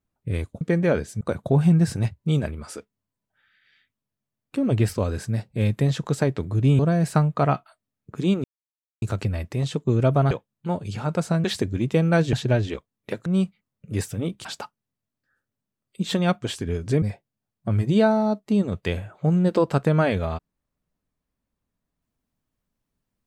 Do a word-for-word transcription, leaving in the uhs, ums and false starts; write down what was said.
えー、本編ではですね、今回後編ですね、になります。今日のゲストはですね、えー、転職サイトグリーンドラエさんからグリーンにかけない転職裏話の伊畑さんとしてグリテンラジオ、ラジオ、略にゲストに来ました。一緒にアップしてる全部ね、まあ、メディアっていうのって本音と建前が